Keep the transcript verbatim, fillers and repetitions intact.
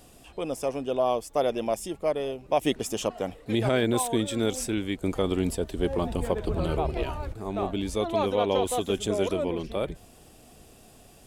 până se ajunge la starea de masiv, care va fi peste șapte ani. Mihai Enescu, inginer silvic în cadrul inițiativei Plantăm Fapte Bune în România. Am mobilizat undeva la o sută cincizeci de voluntari.